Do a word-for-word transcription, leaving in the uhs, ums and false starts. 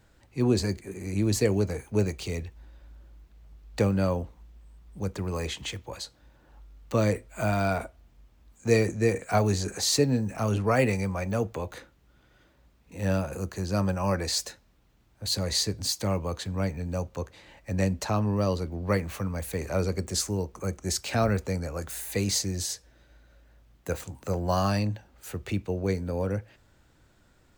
It was a he was there with a with a kid. Don't know what the relationship was, but uh, there there I was sitting. I was writing in my notebook. You know, because I'm an artist, so I sit in Starbucks and write in a notebook. And then Tom Morello was like right in front of my face. I was like at this little like this counter thing that like faces the the line for people waiting to order.